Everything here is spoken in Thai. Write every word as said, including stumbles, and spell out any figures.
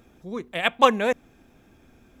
อุ้ยไอ้แอปเปิ้ลเลย